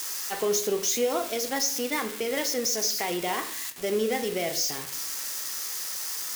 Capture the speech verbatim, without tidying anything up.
La construcció és bastida amb pedra sense escairar de mida diversa.